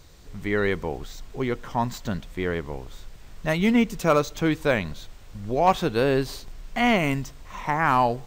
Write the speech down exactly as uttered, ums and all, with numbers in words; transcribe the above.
variables, or your constant variables. Now you need to tell us two things: what it is and how